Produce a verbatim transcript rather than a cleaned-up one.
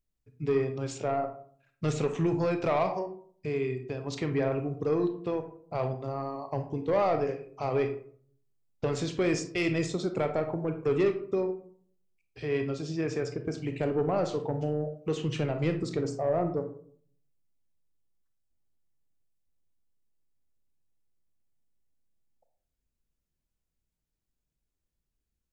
de nuestra, nuestro flujo de trabajo, eh, tenemos que enviar algún producto a, una, a un punto A de A a B. Entonces, pues en esto se trata como el proyecto. Eh, no sé si deseas que te explique algo más o cómo los funcionamientos que le estaba dando.